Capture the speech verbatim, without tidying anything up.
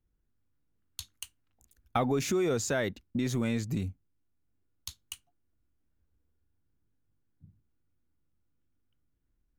I go show your side dis Wednesday.